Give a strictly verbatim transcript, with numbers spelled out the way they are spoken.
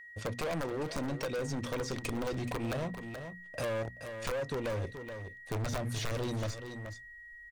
فبتبقى مضغوط ان انت لازم تخلص الكميه دي كلها آه في وقت قليل، في مثلا في شهرين مثلا.